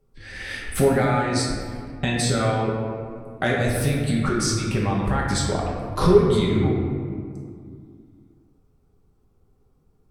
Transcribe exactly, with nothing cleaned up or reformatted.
Four guys, and so I, I think you could sneak him on the practice squad. Could you